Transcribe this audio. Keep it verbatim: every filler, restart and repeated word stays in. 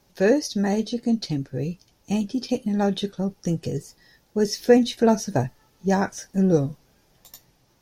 First major contemporary anti-technological thinker was French philosopher Jacques Ellul.